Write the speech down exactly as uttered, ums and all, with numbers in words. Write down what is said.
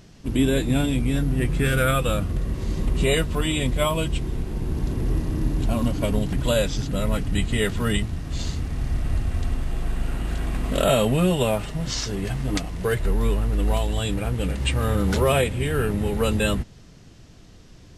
To be that young again, be a kid out uh, carefree in college. I don't know if I'd want the classes, but I'd like to be carefree. Uh, we'll, uh, let's see, I'm going to break a rule. I'm in the wrong lane, but I'm going to turn right here and we'll run down.